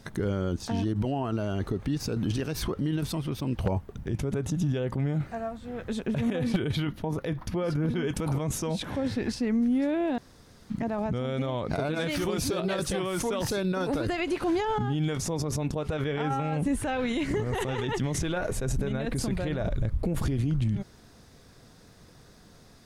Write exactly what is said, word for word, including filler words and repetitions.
Euh, si ah. j'ai bon à la copie, ça, je dirais so- dix-neuf cent soixante-trois. Et toi, Tati, tu dirais combien? Alors, je, je, je, je, je pense être toi de, et toi de Vincent. Je crois que j'ai, j'ai mieux. Alors, attendez. Non, non, ah, là, tu ressors. Là, tu ressors. Vous avez dit combien? dix-neuf cent soixante-trois, t'avais raison. Ah, c'est ça, oui. Enfin, effectivement, c'est là, c'est à cette année que se crée la, la confrérie du.